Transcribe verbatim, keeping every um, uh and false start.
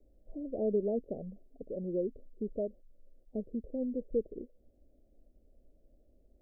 "Have all the lights on, at any rate," he said, as he turned the switches.